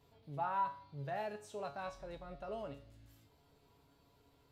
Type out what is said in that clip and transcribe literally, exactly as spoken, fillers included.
va verso la tasca dei pantaloni.